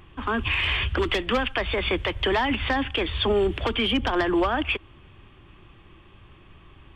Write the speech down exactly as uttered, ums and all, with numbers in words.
Hein. Quand elles doivent passer à cet acte-là, elles savent qu'elles sont protégées par la loi,